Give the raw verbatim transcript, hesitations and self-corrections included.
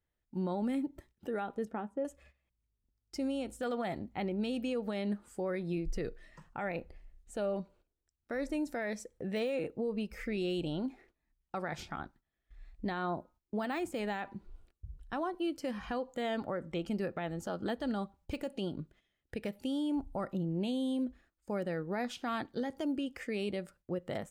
moment throughout this process, to me, it's still a win. And it may be a win for you too. All right. So first things first, they will be creating a restaurant. Now, when I say that, I want you to help them, or if they can do it by themselves, let them know, pick a theme. Pick a theme or a name for their restaurant. Let them be creative with this.